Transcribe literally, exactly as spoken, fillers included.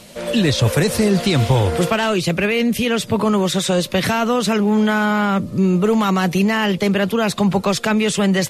Les ofrece el tiempo. Pues para hoy se prevén cielos poco nubosos o despejados, alguna bruma matinal, temperaturas con pocos cambios o en descenso.